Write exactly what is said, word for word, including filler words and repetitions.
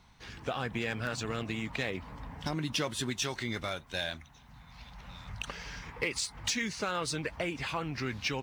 that I B M has around the U K. How many jobs are we talking about there? It's two thousand eight hundred jobs.